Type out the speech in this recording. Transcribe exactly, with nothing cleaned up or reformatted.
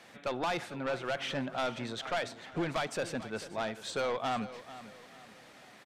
the life and the resurrection of Jesus Christ, who invites us into this life. So, um,